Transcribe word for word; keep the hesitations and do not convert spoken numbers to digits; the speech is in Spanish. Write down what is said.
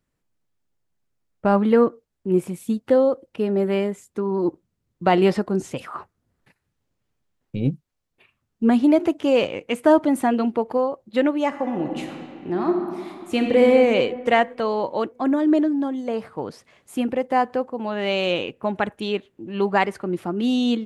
Pablo, necesito que me des tu valioso consejo. ¿Sí? Imagínate que he estado pensando un poco, yo no viajo mucho, ¿no? Siempre trato, o, o no al menos no lejos, siempre trato como de compartir lugares con mi familia